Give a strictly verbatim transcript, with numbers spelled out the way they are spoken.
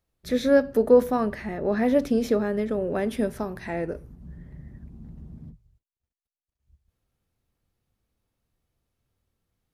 就是不够放开。我还是挺喜欢那种完全放开的。